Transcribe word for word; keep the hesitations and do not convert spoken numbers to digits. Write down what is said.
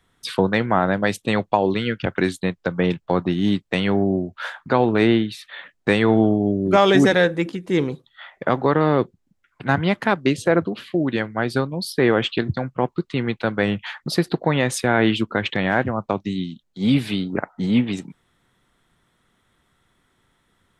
se for o Neymar, né? Mas tem o Paulinho, que é presidente também, ele pode ir. Tem o Gaules, tem O o Gaules Fúria. era de que time? Agora, na minha cabeça era do Fúria, mas eu não sei. Eu acho que ele tem um próprio time também. Não sei se tu conhece a ex do Castanhari, uma tal de Ive, Ives,